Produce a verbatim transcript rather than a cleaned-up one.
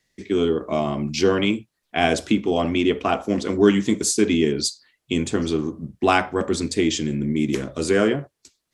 particular um, journey as people on media platforms, and where you think the city is in terms of Black representation in the media? Azalea?